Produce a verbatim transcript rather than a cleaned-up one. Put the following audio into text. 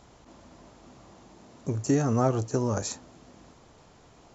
где она родилась